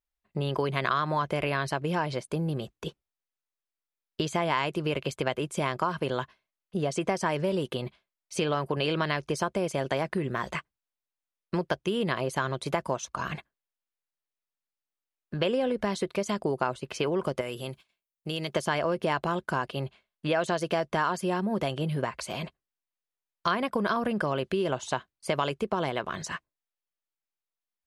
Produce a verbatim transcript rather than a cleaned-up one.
niin kuin hän aamuateriaansa vihaisesti nimitti. Isä ja äiti virkistivät itseään kahvilla, ja sitä sai velikin, silloin kun ilma näytti sateiselta ja kylmältä. Mutta Tiina ei saanut sitä koskaan. Veli oli päässyt kesäkuukausiksi ulkotöihin, niin että sai oikeaa palkkaakin ja osasi käyttää asiaa muutenkin hyväkseen. Aina kun aurinko oli piilossa, se valitti palelevansa.